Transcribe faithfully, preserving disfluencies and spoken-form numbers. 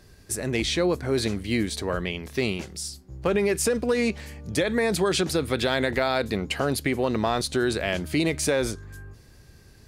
and they show opposing views to our main themes. Putting it simply, Deadman's worships a vagina god and turns people into monsters, and Phoenix says,